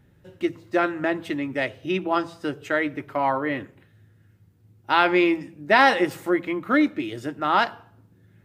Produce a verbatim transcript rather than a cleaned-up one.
gets done mentioning that he wants to trade the car in. I mean, that is freaking creepy, is it not?